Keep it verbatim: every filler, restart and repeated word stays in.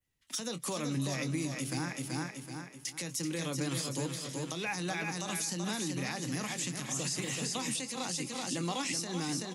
خذ الكرة من لاعبين دفاع دفاع كانت تمريرة بين الخطوط طلعها اللاعب الطرف سلمان اللي بالعادة ما يروح بشكل راسي راح بشكل راسي لما راح سلمان